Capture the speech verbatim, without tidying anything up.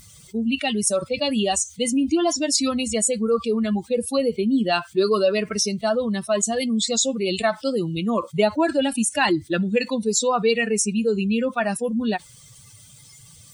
Pública Luisa Ortega Díaz desmintió las versiones y aseguró que una mujer fue detenida luego de haber presentado una falsa denuncia sobre el rapto de un menor. De acuerdo a la fiscal, la mujer confesó haber recibido dinero para formular